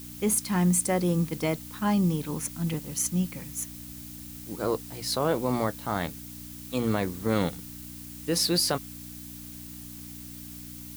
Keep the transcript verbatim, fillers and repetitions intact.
this time studying the dead pine needles under their sneakers. Well, I saw it one more time. In my room. This was something